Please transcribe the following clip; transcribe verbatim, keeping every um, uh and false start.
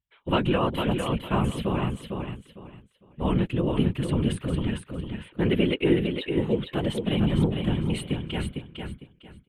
Och var glad för att slippa ansvar. Barnet låg inte som det skulle, men det ville ut och hotade spränga motorn i stycken.